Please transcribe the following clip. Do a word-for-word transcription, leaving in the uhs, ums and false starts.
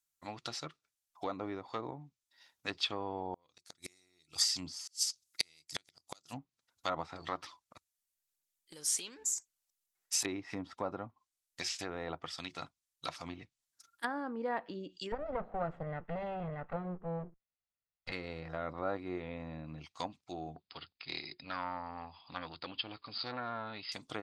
me gusta hacer, jugando videojuegos. De hecho, descargué los Sims, eh, creo que los cuatro, para pasar el rato. ¿Los Sims? Sí, Sims cuatro, ese de las personitas, la familia. Ah, mira, ¿y, y dónde lo juegas? ¿En la Play, en la compu? Eh, la verdad que en el compu, porque no, no me gustan mucho las consolas y siempre